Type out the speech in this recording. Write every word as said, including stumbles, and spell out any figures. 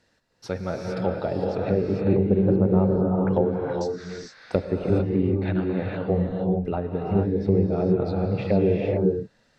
Sag ich mal, drauf geil ist, so: „Hey, ich will unbedingt, dass mein Name gut raus ist, dass ich irgendwie, keine Ahnung, herum herum bleibe. Mir ist das so egal. Also, wenn ich sterbe,